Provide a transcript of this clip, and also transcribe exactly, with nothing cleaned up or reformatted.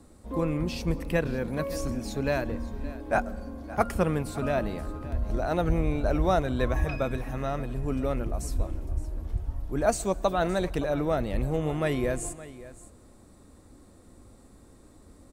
يكون مش متكرر نفس السلالة، لا أكثر من سلالة يعني. هلا أنا من الألوان اللي بحبها بالحمام اللي هو اللون الأصفر، والأسود طبعا ملك الألوان يعني، هو مميز.